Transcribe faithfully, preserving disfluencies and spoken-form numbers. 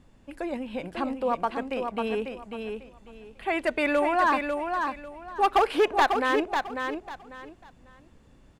นี่ก็ยังเห็นทำตัวปกติดีดีใครจะไปรู้ล่ะว่าเขาคิดแบบนั้นแบบนั้น